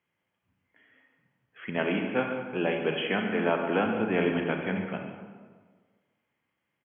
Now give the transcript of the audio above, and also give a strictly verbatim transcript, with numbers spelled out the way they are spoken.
Finaliza la inversión de la planta de alimentación infantil.